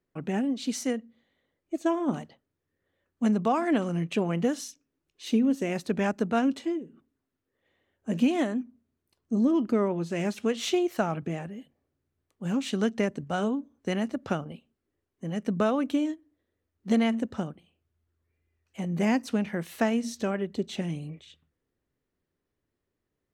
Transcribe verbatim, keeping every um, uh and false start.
about it, and she said, it's odd. When the barn owner joined us, she was asked about the bow too. Again, the little girl was asked what she thought about it. Well, she looked at the bow, then at the pony, then at the bow again, then at the pony. And that's when her face started to change.